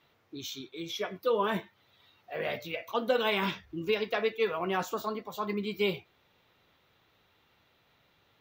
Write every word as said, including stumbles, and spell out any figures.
Ici, et je ferme tôt, hein. Eh bien, tu es à trente degrés, hein. Une véritable étuve. On est à soixante-dix pour cent d'humidité.